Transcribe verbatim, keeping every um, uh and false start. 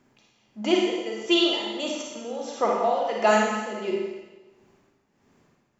This is the scene I missed most from all the gun salute.